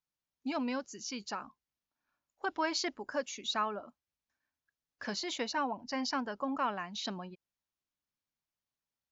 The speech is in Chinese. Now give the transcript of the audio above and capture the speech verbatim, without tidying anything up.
你有没有仔细找？会不会是补课取消了？可是学校网站上的公告栏什么也